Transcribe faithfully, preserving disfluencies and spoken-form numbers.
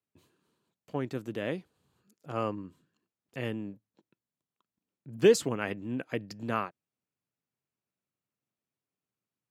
point of the day. Um, and this one I, I did not